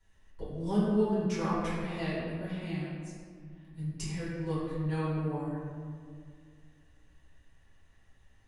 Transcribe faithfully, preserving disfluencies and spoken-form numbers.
But one woman dropped her head in her hands and dared look no more.